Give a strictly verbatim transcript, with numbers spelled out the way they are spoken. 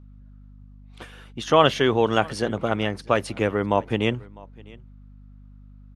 He's trying to shoehorn Lacazette and Aubameyang to play together, in my opinion.